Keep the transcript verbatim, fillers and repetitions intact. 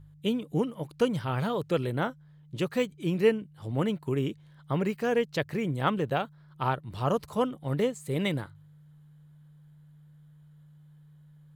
ᱤᱧ ᱩᱱ ᱚᱠᱛᱚᱧ ᱦᱟᱦᱟᱲᱟ ᱩᱛᱟᱹᱨ ᱞᱮᱱᱟ ᱡᱚᱠᱷᱮᱡ ᱤᱧᱨᱮᱱ ᱦᱚᱢᱚᱱᱤᱧ ᱠᱩᱲᱤ ᱟᱢᱮᱨᱤᱠᱟ ᱨᱮ ᱪᱟᱹᱠᱨᱤᱭ ᱧᱟᱢ ᱞᱮᱫᱟ ᱟᱨ ᱵᱷᱟᱨᱚᱛ ᱠᱷᱚᱱ ᱚᱸᱰᱮᱭ ᱥᱮᱱ ᱮᱱᱟ ᱾